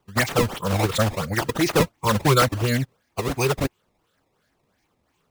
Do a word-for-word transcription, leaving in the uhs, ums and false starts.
The guest hosts are on the same thing. We got Batista on the twenty-ninth of June. A week later,